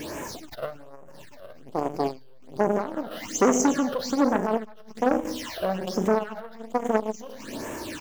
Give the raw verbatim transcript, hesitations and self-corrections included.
C'est cinquante pour cent de la valeur ajoutée euh, qui doit être réalisée.